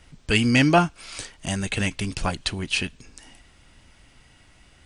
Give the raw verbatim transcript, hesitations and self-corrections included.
beam member and the connecting plate to which it